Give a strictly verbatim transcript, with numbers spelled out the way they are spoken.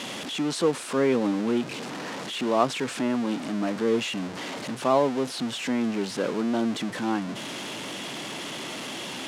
She was so frail and weak. She lost her family in migration and followed with some strangers that were none too kind.